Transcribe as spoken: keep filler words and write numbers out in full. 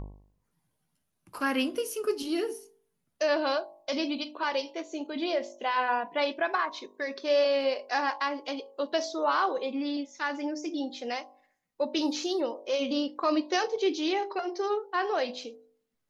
quarenta e cinco dias? Aham. Uhum. Ele vive quarenta e cinco dias pra, pra ir pro abate, porque a, a, a, o pessoal, eles fazem o seguinte, né? O pintinho, ele come tanto de dia quanto à noite.